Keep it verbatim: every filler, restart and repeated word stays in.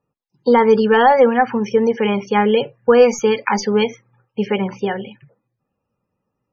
La derivada de una función diferenciable puede ser, a su vez, diferenciable.